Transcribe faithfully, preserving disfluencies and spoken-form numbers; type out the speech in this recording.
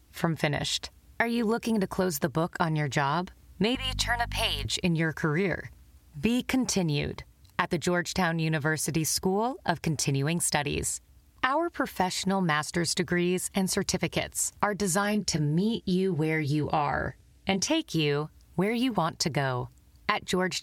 from finished? Are you looking to close the book on your job? Maybe turn a page in your career? Be continued at the Georgetown University School of Continuing Studies. Our professional master's degrees and certificates are designed to meet you where you are and take you where you want to go. At Georgetown